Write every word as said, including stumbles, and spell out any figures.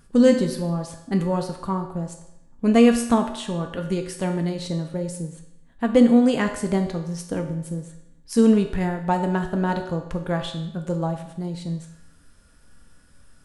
Religious wars and wars of conquest, when they have stopped short of the extermination of races, have been only accidental disturbances, soon repaired by the mathematical progression of the life of nations.